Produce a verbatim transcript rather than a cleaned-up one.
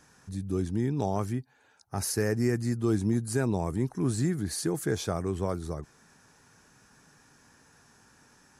de dois mil e nove, a série é de dois mil e dezenove. Inclusive, se eu fechar os olhos agora,